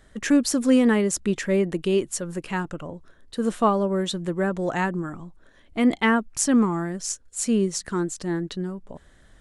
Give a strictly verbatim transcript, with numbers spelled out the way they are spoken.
The troops of Leonidas betrayed the gates of the capital to the followers of the rebel admiral, and Apsimarus seized Constantinople.